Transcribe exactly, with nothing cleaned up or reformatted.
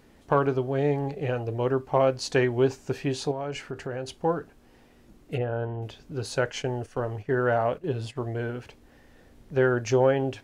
part of the wing and the motor pod stay with the fuselage for transport, and the section from here out is removed. They're joined